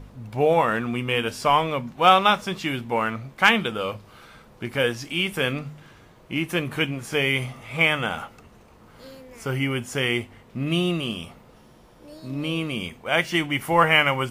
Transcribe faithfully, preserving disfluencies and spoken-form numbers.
born, we made a song of, well, not since she was born, kinda though, because Ethan, Ethan couldn't say Hannah, so he would say Nini, Nini. Actually, before Hannah was